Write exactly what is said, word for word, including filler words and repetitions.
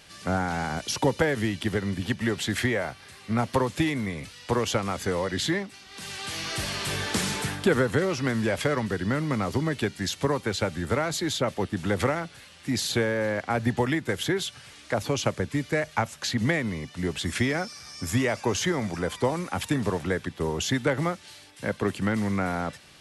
α, σκοπεύει η κυβερνητική πλειοψηφία να προτείνει προς αναθεώρηση. Και βεβαίως με ενδιαφέρον περιμένουμε να δούμε και τις πρώτες αντιδράσεις από την πλευρά της ε, αντιπολίτευσης, καθώς απαιτείται αυξημένη πλειοψηφία διακοσίων βουλευτών, αυτήν προβλέπει το Σύνταγμα, ε, προκειμένου να